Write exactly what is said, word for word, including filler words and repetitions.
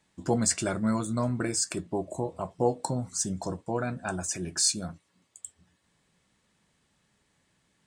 Supo mezclar nuevos nombres que poco a poco se incorporan a la selección.